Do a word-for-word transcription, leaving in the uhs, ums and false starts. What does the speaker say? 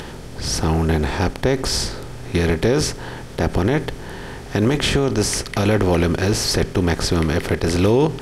sound and haptics. Here it is, tap on it and make sure this alert volume is set to maximum. If it is low,